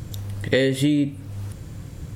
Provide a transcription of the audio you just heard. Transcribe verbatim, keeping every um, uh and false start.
ऐसी